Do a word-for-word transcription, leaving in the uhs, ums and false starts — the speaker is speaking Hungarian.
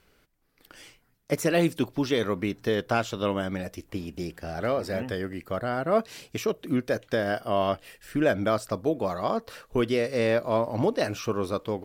Egyszer elhívtuk Puzsér Robit társadalomelméleti té dé ká-ra, az ELTE jogi karára, és ott ültette a fülembe azt a bogarat, hogy a, a modern sorozatok